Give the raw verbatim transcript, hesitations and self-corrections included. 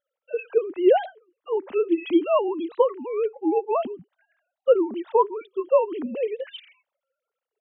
canviar el tradicional uniforme de color blanc per uniformes totalment negres.